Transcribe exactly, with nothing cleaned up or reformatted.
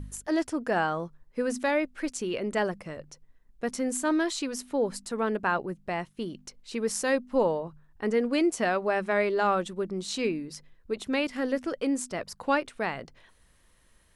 A little girl, who was very pretty and delicate, but in summer she was forced to run about with bare feet. She was so poor, and in winter wear very large wooden shoes, which made her little insteps quite red.